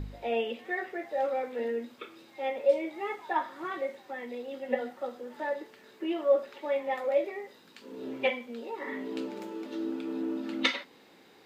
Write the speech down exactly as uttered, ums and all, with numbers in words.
a surface of our moon, and it is not the hottest planet, even though it's close to the sun. We will explain that later. And yeah.